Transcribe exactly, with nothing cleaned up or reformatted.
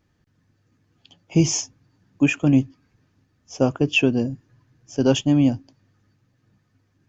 هیس، گوش کنید! ساکت شده، صداش نمیاد.